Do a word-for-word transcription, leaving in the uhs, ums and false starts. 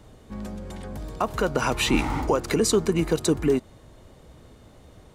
abka dahabshiil oo aad kala soo degi karto Play